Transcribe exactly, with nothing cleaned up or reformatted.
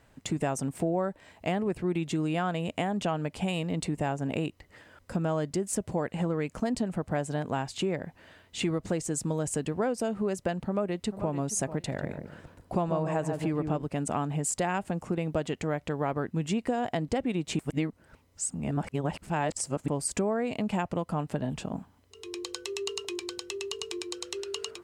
two thousand four, and with Rudy Giuliani and John McCain in two thousand eight. Comella did support Hillary Clinton for president last year. She replaces Melissa DeRosa, who has been promoted to promoted Cuomo's to secretary. secretary. Cuomo, Cuomo has, has a few Republicans on his staff, including Budget Director Robert Mujica and Deputy Chief of the Full story in Capitol Confidential.